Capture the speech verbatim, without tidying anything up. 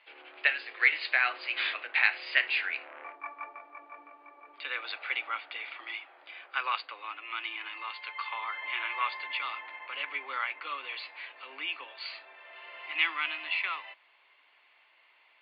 That is the greatest fallacy of the past century. Today was a pretty rough day for me. I lost a lot of money, and I lost a car, and I lost a job. But everywhere I go, there's illegals, and they're running the show.